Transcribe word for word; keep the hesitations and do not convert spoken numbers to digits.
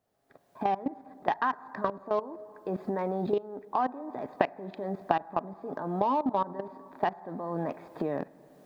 Hence, the Arts Council is managing audience expectations by promising a more modest festival next year.